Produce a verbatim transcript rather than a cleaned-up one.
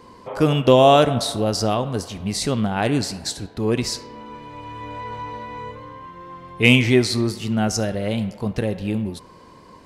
que andoram suas almas de missionários e instrutores. Em Jesus de Nazaré encontraríamos